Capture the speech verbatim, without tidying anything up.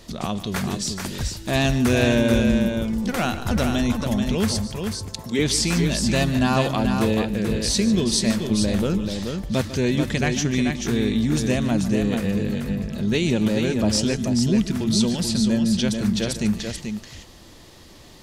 out of this. And uh, there are other many controls. We have seen them now at the uh, single sample level, but uh, you can actually uh, use them at the uh, layer level by selecting multiple zones and then just adjusting